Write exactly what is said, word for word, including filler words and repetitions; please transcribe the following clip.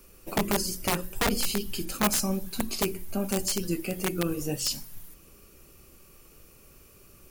Compositeur prolifique qui transcende toutes les tentatives de catégorisation.